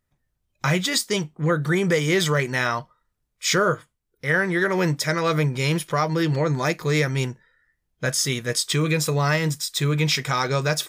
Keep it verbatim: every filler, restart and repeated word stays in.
I just think where Green Bay is right now, sure, Aaron, you're going to win ten, eleven games, probably more than likely. I mean, let's see, that's two against the Lions, it's two against Chicago. That's